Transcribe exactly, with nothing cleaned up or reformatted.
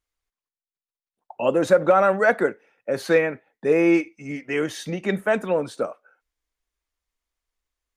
Others have gone on record as saying they they were sneaking fentanyl and stuff.